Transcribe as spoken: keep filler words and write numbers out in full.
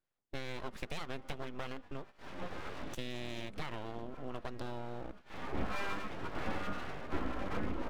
eh, objetivamente muy mal, ¿no? Que claro, uno cuando